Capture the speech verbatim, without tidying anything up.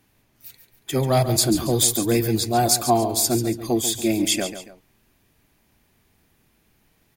Joe Robinson hosts the Ravens' Last Call Sunday post-game show.